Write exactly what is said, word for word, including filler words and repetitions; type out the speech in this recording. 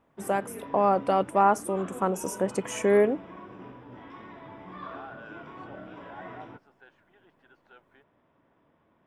Du sagst, oh, dort warst du und du fandest es richtig schön.